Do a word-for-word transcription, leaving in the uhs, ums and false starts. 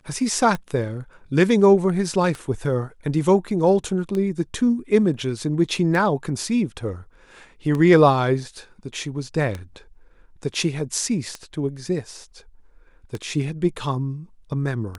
As he sat there, living over his life with her and evoking alternately the two images in which he now conceived her, he realized that she was dead, that she had ceased to exist, that she had become a memory.